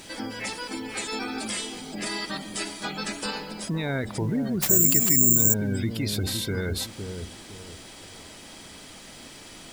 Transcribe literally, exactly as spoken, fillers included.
Μια εκπομπή που θέλει και την δική σας